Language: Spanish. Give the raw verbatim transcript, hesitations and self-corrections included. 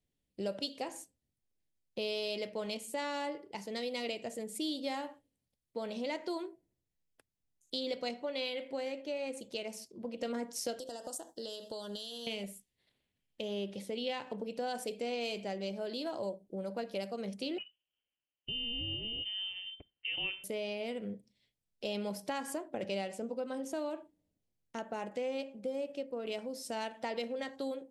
lo picas, eh, le pones sal, haces una vinagreta sencilla, pones el atún y le puedes poner, puede que si quieres un poquito más exótica la cosa, le pones, eh, que sería un poquito de aceite de, tal vez de oliva o uno cualquiera comestible, ser eh, mostaza para que le alce un poco más el sabor. Aparte de que podrías usar tal vez un atún